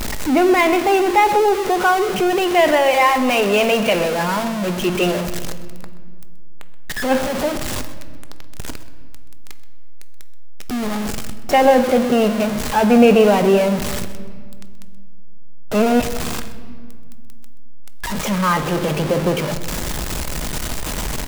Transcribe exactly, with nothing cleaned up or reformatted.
जब मैंने सही बताया तुम उसको काम क्यों नहीं कर रहे हो यार? नहीं ये नहीं चलेगा। हाँ ये चीटिंग है। चलो अच्छा ठीक है, अभी मेरी बारी है। अच्छा हाँ ठीक है ठीक है पूछो।